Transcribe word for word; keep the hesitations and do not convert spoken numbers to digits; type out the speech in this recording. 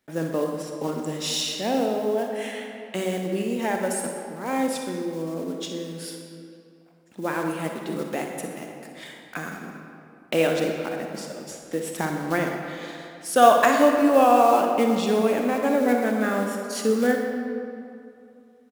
them both on the show, and we have a surprise for you all, which is why we had to do a back-to-back um, A L J Pod episodes this time around. So I hope you all enjoy. I'm not going to run my mouth too much